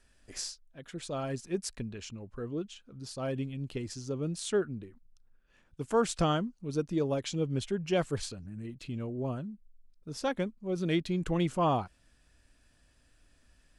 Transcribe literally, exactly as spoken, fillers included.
exercised its conditional privilege of deciding in cases of uncertainty. The first time was at the election of Mister Jefferson in eighteen oh one. The second was in eighteen twenty-five.